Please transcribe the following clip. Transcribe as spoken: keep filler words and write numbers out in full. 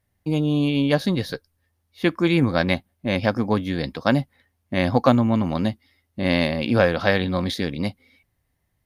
意外に安いんです。シュークリームがね、え、ひゃくごじゅうえんとかね、え、他のものもね、え、いわゆる流行りのお店よりね